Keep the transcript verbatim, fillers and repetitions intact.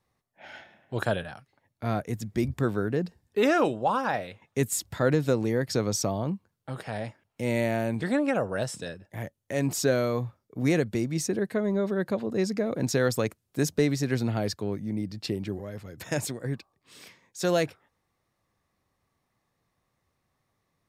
We'll cut it out. Uh, it's Big Perverted. Ew, why? It's part of the lyrics of a song. Okay. And you're going to get arrested. I, and so we had a babysitter coming over a couple of days ago, and Sarah's like, this babysitter's in high school. You need to change your Wi-Fi password. So like,